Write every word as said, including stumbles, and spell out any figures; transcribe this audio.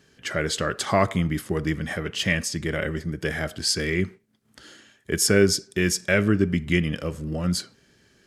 try to start talking before they even have a chance to get out everything that they have to say. It says, it's ever the beginning of one's